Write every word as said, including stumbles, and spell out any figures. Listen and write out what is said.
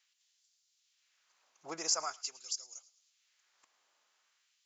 Выбери сама тему для разговора.